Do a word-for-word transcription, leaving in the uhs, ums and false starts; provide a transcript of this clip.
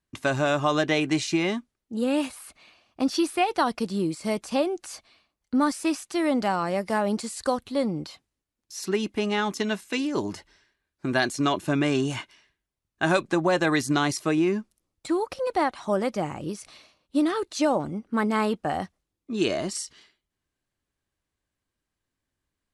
For her holiday this year? Yes, and she said I could use her tent. My sister and I are going to Scotland. Sleeping out in a field? That's not for me. I hope the weather is nice for you. Talking about holidays, you know John, my neighbour? Yes.